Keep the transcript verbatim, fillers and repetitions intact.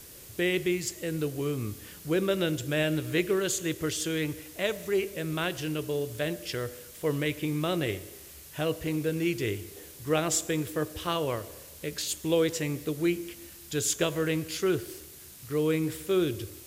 babies in the womb, women and men vigorously pursuing every imaginable venture for making money, helping the needy, grasping for power, exploiting the weak, discovering truth, growing food,